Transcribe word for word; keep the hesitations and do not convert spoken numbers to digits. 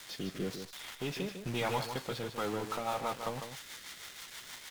sitios. Y sí, digamos que pues el juego cada rato